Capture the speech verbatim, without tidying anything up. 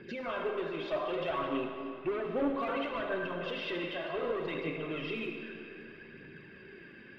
تیم مردم زیرساخت‌های جهانی. دوم کاری که باید انجام بشه شرکت‌های حوزه تکنولوژی